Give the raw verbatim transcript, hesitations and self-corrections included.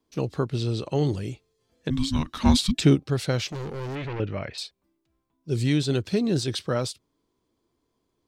purposes only and does not constitute professional or legal advice. The views and opinions expressed